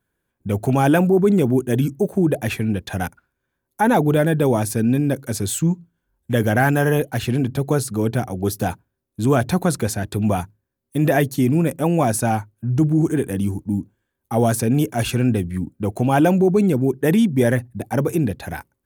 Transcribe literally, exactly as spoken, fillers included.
da kuma lambobin yabo ɗari uku da ashirin da tara. Ana gudanar da wasannin naƙasassu daga ranar ashirin da takwas ga watan Agusta zuwa takwas ga Satumba, inda ake nuna ‘yan wasa dubu huɗu da ɗari huɗu a wasanni ashirin da biyu da kuma lambobin yabo ɗari biyar da arba'in da tara.